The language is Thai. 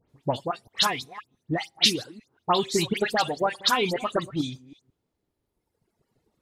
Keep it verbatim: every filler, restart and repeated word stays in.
บอกว่าใช่และเชื่อเอาสิ่งที่พระเจ้าบอกว่าใช่ในพระคัมภีร์